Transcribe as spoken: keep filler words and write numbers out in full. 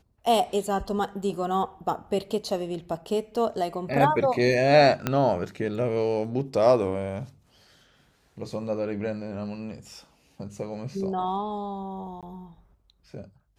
Eh, esatto, ma dico no, ma perché c'avevi il pacchetto? L'hai Eh, comprato? perché, eh, no, perché l'avevo buttato e lo sono andato a riprendere nella monnezza. Pensa come sto. No. Sì.